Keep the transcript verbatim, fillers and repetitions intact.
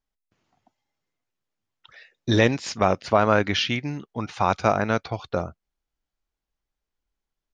Lenz war zweimal geschieden und Vater einer Tochter.